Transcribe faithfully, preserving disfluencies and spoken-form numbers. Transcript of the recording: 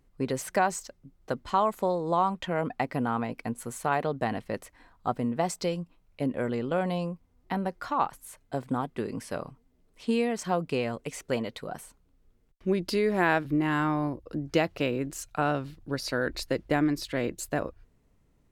we discussed the powerful long-term economic and societal benefits of investing in early learning and the costs of not doing so. Here's how Gail explained it to us. We do have now decades of research that demonstrates that